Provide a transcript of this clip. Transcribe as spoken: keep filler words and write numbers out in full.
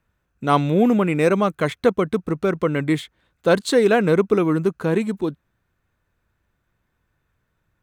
நான் மூணு மணி நேரமா கஷ்டப்பட்டு பிரிப்பேர் பண்ண டிஷ் தற்செயலா நெருப்புல விழுந்து கருகிப் போச்சு.